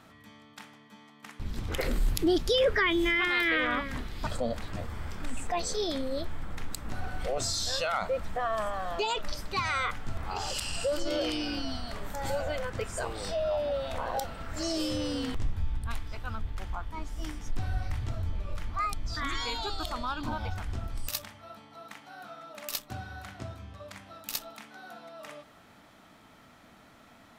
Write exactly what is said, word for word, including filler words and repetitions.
できるかな。難しい。おっしゃ。できた。できた。上手。上手になってきた。はい、じゃかなここパッと。見て、ちょっとさ丸くなってきた。